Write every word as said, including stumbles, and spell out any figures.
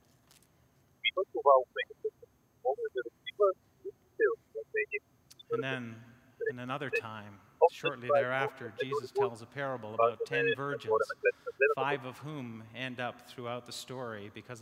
And then, in another time, shortly thereafter, Jesus tells a parable about ten virgins, five of whom end up throughout the story because